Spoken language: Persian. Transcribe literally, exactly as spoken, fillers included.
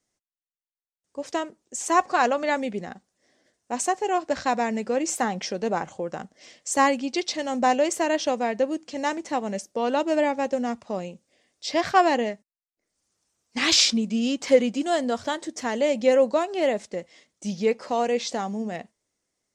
گفتم صبر کن الان میرم میبینم. وسط راه به خبرنگاری سنگ شده برخوردم. سرگیجه چنان بلای سرش آورده بود که نمیتوانست بالا برود و نه پایین. چه خبره؟ نشنیدی؟ تریدین رو انداختن تو تله، گروگان گرفته. دیگه کارش تمومه.